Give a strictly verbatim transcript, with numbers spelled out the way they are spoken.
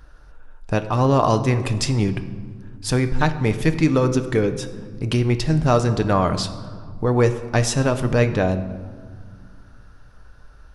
That Ala al-Din continued, "So he packed me fifty loads of goods and gave me ten thousand dinars, wherewith I set out for Baghdad.